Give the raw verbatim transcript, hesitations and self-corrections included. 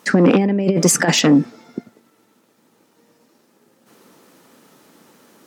to an animated discussion.